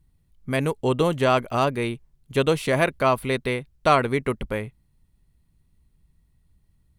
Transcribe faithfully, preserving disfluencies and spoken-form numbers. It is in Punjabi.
ਮੈਨੂੰ ਉਦੋਂ ਜਾਗ ਆ ਗਈ, ਜਦੋਂ ਸ਼ਹਿਰ ਕਾਫ਼ਲੇ ਤੇ ਧਾੜਵੀ ਟੁੱਟ ਪਏ.